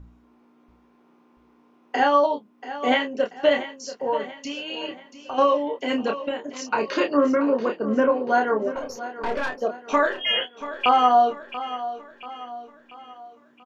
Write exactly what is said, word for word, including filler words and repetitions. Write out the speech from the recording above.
L and defense, or D O and defense. I couldn't remember what the middle letter was. I got the part of